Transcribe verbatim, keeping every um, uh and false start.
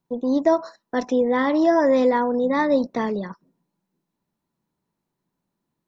decidido partidario de la unidad de Italia.